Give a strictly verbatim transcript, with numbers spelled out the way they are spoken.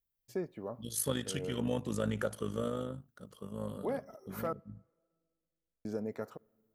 sais, tu vois. Donc, ce sont des trucs qui Euh, remontent aux années quatre-vingts, quatre-vingts, ouais, fin quatre-vingts. des années quatre-vingts.